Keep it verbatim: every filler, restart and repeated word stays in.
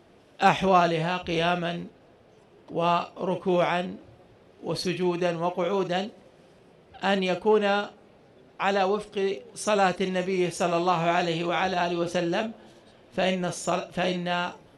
أحوالها قياما وركوعا وسجودا وقعودا أن يكون على وفق صلاة النبي صلى الله عليه وعلى آله وسلم، فإن, فإن